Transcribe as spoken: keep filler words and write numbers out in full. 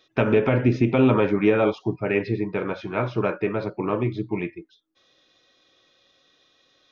També participa en la majoria de les conferències internacionals sobre temes econòmics i polítics.